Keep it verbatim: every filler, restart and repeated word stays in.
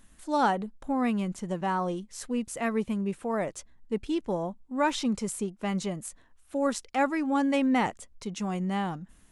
Flood, pouring into the valley, sweeps everything before it. The people, rushing to seek vengeance, forced everyone they met to join them.